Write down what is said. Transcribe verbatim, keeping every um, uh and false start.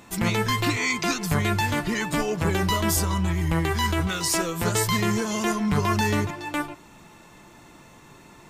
Min kieglet fin, hiphopin damsani, nëse vesni